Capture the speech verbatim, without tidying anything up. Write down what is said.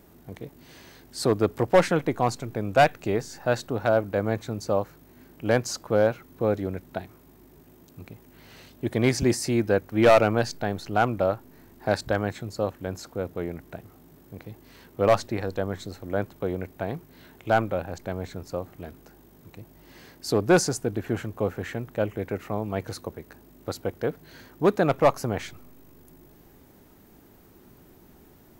Okay. So, the proportionality constant in that case has to have dimensions of length square per unit time. Okay. You can easily see that V R M S times lambda has dimensions of length square per unit time. Okay. Velocity has dimensions of length per unit time, lambda has dimensions of length. Okay. So, this is the diffusion coefficient calculated from a microscopic perspective with an approximation.